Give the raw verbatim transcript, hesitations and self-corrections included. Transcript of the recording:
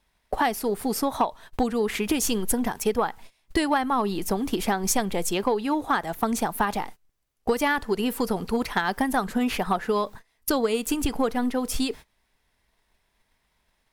快速复苏后步入实质性增长阶段，对外贸易总体上向着结构优化的方向发展。国家土地副总督察甘藏春十号说，作为经济扩张周期